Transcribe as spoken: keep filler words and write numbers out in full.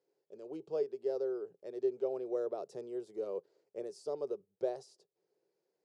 And then we played together, and it didn't go anywhere about ten years ago. And it's some of the best